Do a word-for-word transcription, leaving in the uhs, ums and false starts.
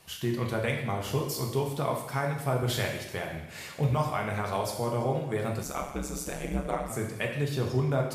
steht unter Denkmalschutz und durfte auf keinen Fall beschädigt werden. Und noch eine Herausforderung: Während des Abrisses der Hängebank sind etliche hundert